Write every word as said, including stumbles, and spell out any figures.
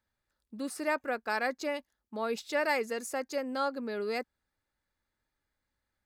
दुसऱ्या प्रकाराचें मॉइश्चरायझर्साचे नग मेळूं येत?